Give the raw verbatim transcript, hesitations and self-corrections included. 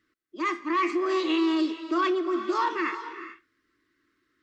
Я спрашиваю, эй, кто-нибудь дома?